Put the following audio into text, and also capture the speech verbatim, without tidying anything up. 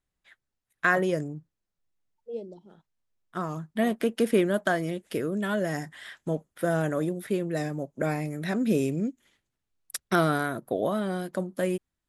Alien. Alien đó hả? Ờ, đó là cái cái phim đó tên như kiểu nó là một ờ, nội dung phim là một đoàn thám hiểm ờ, của ờ, công ty